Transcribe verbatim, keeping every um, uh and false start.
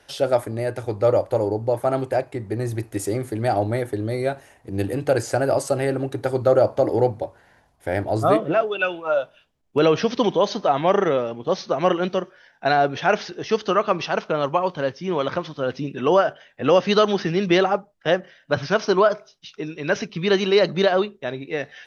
الشغف ان هي تاخد دوري ابطال اوروبا، فانا متاكد بنسبه تسعين في المية او مية في المية ان الانتر السنه دي اصلا هي اللي ممكن تاخد دوري ابطال اوروبا. فاهم اه قصدي؟ لا، ولو ولو شفت متوسط اعمار متوسط اعمار الانتر، انا مش عارف، شفت الرقم مش عارف كان اربعة وثلاثين ولا خمسة وثلاثين، اللي هو اللي هو في دار مسنين بيلعب، فاهم؟ بس في نفس الوقت ال- الناس الكبيره دي اللي هي كبيره قوي يعني،